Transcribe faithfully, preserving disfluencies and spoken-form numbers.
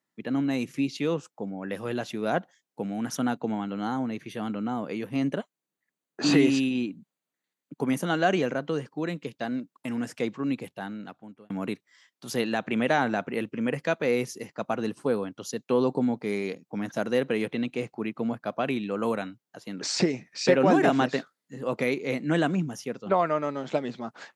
habitan en un edificio como lejos de la ciudad, como una zona como abandonada, un edificio abandonado. Ellos entran Sí, sí. y comienzan a hablar y al rato descubren que están en un escape room y que están a punto de morir. Entonces, la primera, la, el primer escape es escapar del fuego. Entonces, todo como que comienza a arder, pero ellos tienen que descubrir cómo escapar y lo logran haciendo. Sí, sé pero no cuál era dices. mate... Ok, eh, no es la misma, ¿cierto? No, no, no, no es la misma.